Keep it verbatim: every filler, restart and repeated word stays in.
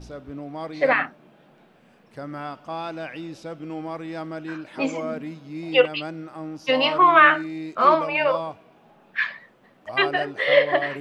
ابن مريم 是吧？ كما قال عيسى ابن مريم للحواريين من أنصاري إلى الله قال الحواريون